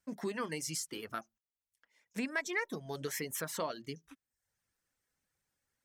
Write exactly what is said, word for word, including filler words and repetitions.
in cui non esisteva. Vi immaginate un mondo senza soldi?